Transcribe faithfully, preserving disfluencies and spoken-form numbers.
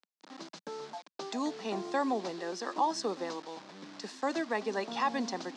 Dual-pane thermal windows are also available to further regulate cabin temperature